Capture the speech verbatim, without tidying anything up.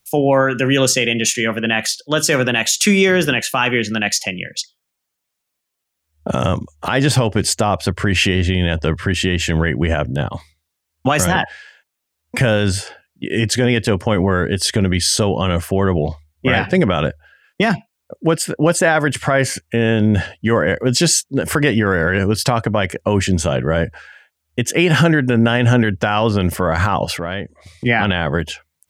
for the real estate industry over the next, let's say over the next two years, the next five years, and the next ten years? Um, I just hope it stops appreciating at the appreciation rate we have now. Why is right? that? Because it's going to get to a point where it's going to be so unaffordable. Right? Yeah. Think about it. Yeah. What's the, what's the average price in your area? Let's just forget your area. Let's talk about like Oceanside, right? It's eight hundred to nine hundred thousand for a house, right? Yeah. On average.